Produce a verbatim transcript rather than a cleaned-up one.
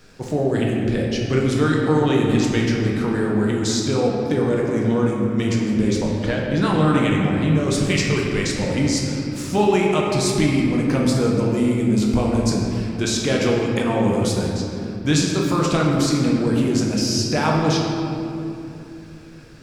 before we're hitting pitch. But it was very early in his major league career where he was still theoretically learning Major League Baseball. Okay. He's not learning anymore. He knows Major League Baseball. He's fully up to speed when it comes to the league and his opponents and the schedule and all of those things. This is the first time we've seen him where he is an established